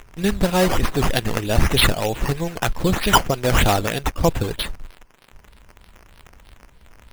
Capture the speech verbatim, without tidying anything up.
Der Innenbereich ist durch eine elastische Aufhängung akustisch von der Schale entkoppelt.